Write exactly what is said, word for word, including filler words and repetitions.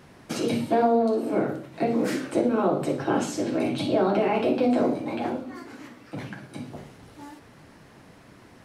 He fell over, and then rolled across the bridge. He rolled right into the meadow.